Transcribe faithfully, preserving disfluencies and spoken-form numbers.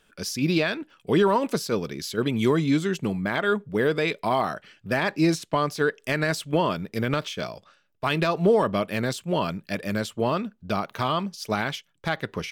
a C D N, or your own facilities serving your users no matter where they are. That is sponsor N S one in a nutshell. Find out more about N S one at N S one dot com slash packet pusher.